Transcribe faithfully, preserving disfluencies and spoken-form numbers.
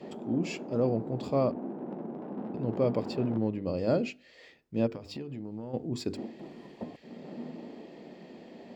couche, alors on comptera non pas à partir du moment du mariage, mais à partir du moment où cette